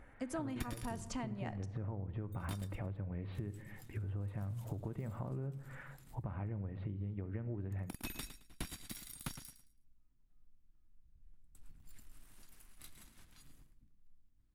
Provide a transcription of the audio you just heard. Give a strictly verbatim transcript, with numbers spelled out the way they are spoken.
It's only half past ten yet. 之后我就把它们调整为是，比如说像火锅店好了，我把它认为是一间有任务的餐厅。